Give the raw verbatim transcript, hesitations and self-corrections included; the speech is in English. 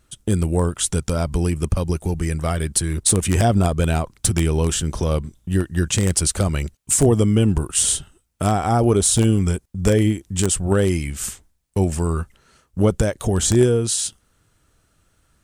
in the works that the, I believe the public will be invited to. So if you have not been out to the Alotian Club, your your chance is coming. For the members, I, I would assume that they just rave over what that course is,